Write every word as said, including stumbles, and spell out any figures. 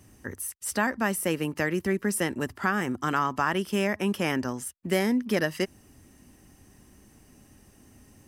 Start by saving thirty-three percent with Prime on all body care and candles. Then get a